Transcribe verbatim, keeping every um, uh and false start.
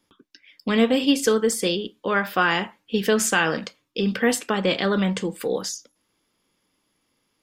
Whenever he saw the sea or a fire, he fell silent, impressed by their elemental force.